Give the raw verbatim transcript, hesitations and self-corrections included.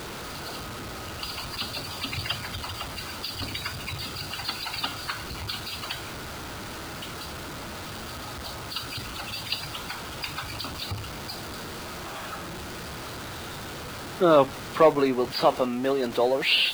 Uh, probably will top a million dollars